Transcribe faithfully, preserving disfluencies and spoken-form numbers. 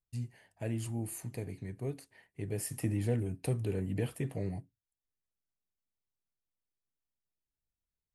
dit aller jouer au foot avec mes potes, et ben c'était déjà le top de la liberté pour moi.